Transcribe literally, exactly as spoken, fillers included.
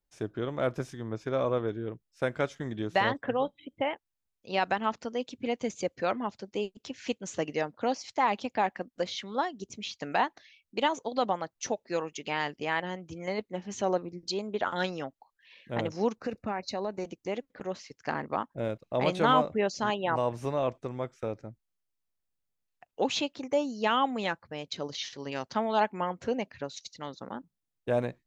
yapıyorum. Ertesi gün mesela ara veriyorum. Sen kaç gün gidiyorsun Ben haftada? CrossFit'e ya ben haftada iki pilates yapıyorum. Haftada iki fitness'a gidiyorum. CrossFit'e erkek arkadaşımla gitmiştim ben. Biraz o da bana çok yorucu geldi. Yani hani dinlenip nefes alabileceğin bir an yok. Hani Evet. vur kır parçala dedikleri CrossFit galiba. Evet. Amaç Hani ne ama yapıyorsan yap. nabzını arttırmak zaten. O şekilde yağ mı yakmaya çalışılıyor? Tam olarak mantığı ne CrossFit'in o zaman? Yani